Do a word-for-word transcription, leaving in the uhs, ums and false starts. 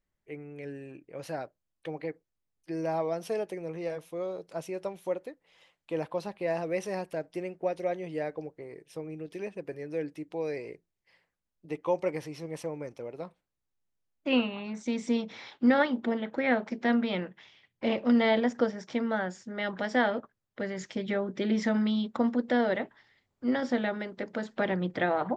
en el, o sea, como que el avance de la tecnología fue, ha sido tan fuerte que las cosas que a veces hasta tienen cuatro años ya como que son inútiles dependiendo del tipo de, de compra que se hizo en ese momento, ¿verdad? Sí, sí, sí. No, y ponle cuidado que también eh, una de las cosas que más me han pasado, pues es que yo utilizo mi computadora no solamente pues para mi trabajo,